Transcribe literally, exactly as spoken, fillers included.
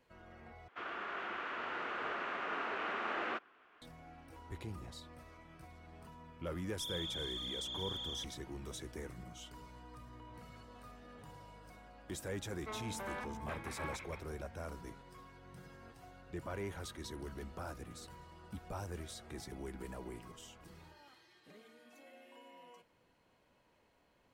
Pequeñas. La vida está hecha de días cortos y segundos eternos. Está hecha de chistes los martes a las cuatro de la tarde, de parejas que se vuelven padres y padres que se vuelven abuelos.